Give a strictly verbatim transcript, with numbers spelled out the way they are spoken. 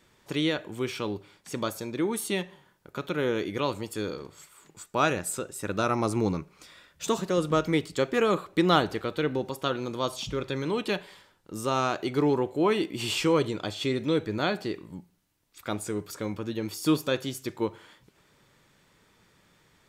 Трие вышел Себастьян Дриусси, который играл вместе в, в паре с Сердаром Азмуном. Что хотелось бы отметить? Во-первых, пенальти, который был поставлен на двадцать четвёртой минуте за игру рукой. Еще один очередной пенальти. В конце выпуска мы подведем всю статистику